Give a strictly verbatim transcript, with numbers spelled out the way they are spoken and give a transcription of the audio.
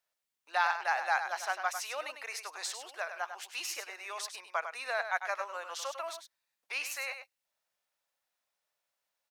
La, la, la, la salvación en Cristo Jesús, la, la justicia de Dios impartida a cada uno de nosotros, dice